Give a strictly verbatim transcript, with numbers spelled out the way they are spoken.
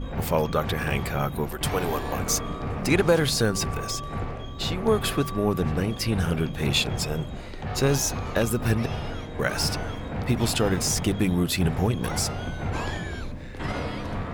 We'll follow Doctor Hancock over twenty-one months to get a better sense of this. She works with more than nineteen hundred patients and says as the pandemic progressed, people started skipping routine appointments.